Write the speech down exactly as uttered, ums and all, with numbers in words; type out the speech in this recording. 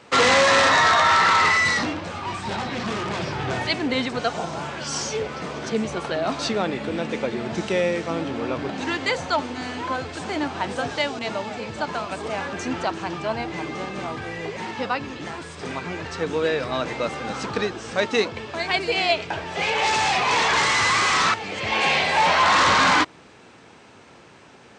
세븐데이즈보다 훨씬 재밌었어요. 시간이 끝날 때까지 어떻게 가는지 몰랐고 줄을 뗄 수 없는 그 끝에는 반전 때문에 너무 재밌었던 것 같아요. 진짜 반전의 반전이라고 대박입니다. 정말 한국 최고의 영화가 될 것 같습니다. 시크릿 파이팅! 파이팅! 파이팅!